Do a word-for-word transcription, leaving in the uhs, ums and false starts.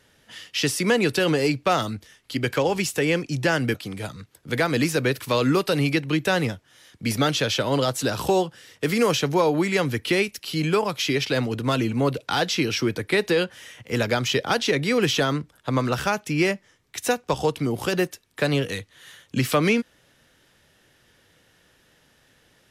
שסימן יותר מאי פעם, כי בקרוב יסתיים עידן בבקינגהאם, וגם אליזבת כבר לא תנהיג את בריטניה. בזמן שהשעון רץ לאחור, הבינו השבוע וויליאם וקייט כי לא רק שיש להם עוד מה ללמוד עד שירשו את הכתר, אלא גם שעד שיגיעו לשם, הממלכה תהיה קצת פחות מאוחדת כנראה. לפעמים